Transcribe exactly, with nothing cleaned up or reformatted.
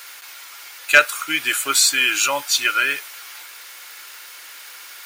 quatre rue des Fossés Jean Tirez,